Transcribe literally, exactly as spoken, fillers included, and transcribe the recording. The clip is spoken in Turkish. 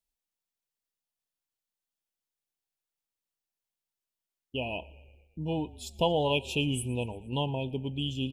Ya bu tam olarak şey yüzünden oldu. Normalde bu D J'lik